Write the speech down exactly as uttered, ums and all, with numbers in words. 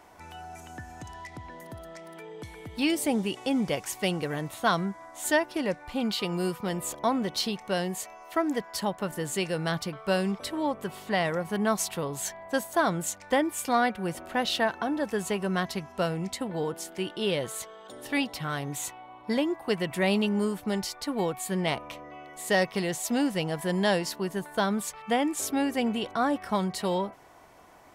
Using the index finger and thumb, circular pinching movements on the cheekbones from the top of the zygomatic bone toward the flare of the nostrils. The thumbs then slide with pressure under the zygomatic bone towards the ears. Three times. Link with a draining movement towards the neck. Circular smoothing of the nose with the thumbs, then smoothing the eye contour